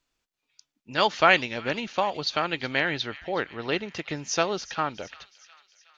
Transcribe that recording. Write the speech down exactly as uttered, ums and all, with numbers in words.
No finding of any fault was found in Gomery's report relating to Kinsella's conduct.